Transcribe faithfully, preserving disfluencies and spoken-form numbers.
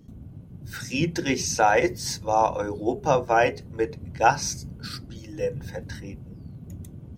Friedrich Seitz war europaweit mit Gastspielen vertreten.